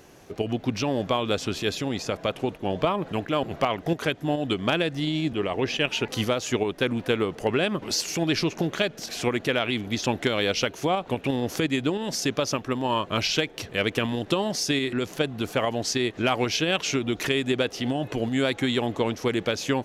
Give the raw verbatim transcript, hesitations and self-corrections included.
Pour beaucoup de gens, on parle d'associations, ils ne savent pas trop de quoi on parle. Donc là, on parle concrètement de maladies, de la recherche qui va sur tel ou tel problème. Ce sont des choses concrètes sur lesquelles arrive Glissant Cœur. Et à chaque fois, quand on fait des dons, c'est pas simplement un, un chèque et avec un montant, c'est le fait de faire avancer la recherche, de créer des bâtiments pour mieux accueillir encore une fois les patients